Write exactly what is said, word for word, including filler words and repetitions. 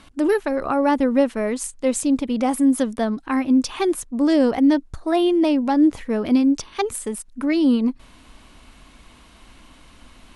The river, or rather rivers, there seem to be dozens of them, are intense blue, and the plain they run through in intensest green.